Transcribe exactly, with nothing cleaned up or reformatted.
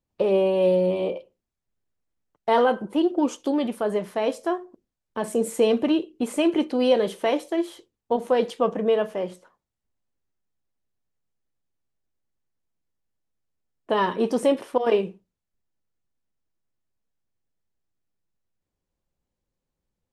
É, ela tem costume de fazer festa, assim sempre, e sempre tu ia nas festas, ou foi tipo a primeira festa? Tá, e tu sempre foi?